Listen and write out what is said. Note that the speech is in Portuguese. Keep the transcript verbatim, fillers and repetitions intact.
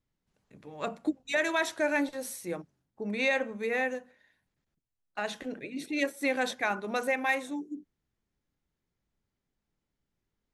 Bom, a comer eu acho que arranja-se sempre. Comer, beber, acho que isto ia se enrascando, mas é mais o.